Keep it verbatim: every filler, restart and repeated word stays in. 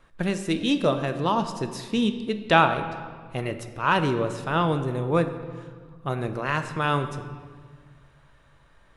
But as the eagle had lost its feet, it died, and its body was found in a wood on the Glass Mountain.